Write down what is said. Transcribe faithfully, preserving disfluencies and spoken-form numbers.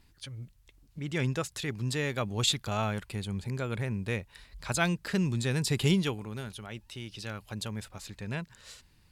좀 미디어 인더스트리의 문제가 무엇일까 이렇게 좀 생각을 했는데 가장 큰 문제는 제 개인적으로는 좀 아이티 기자 관점에서 봤을 때는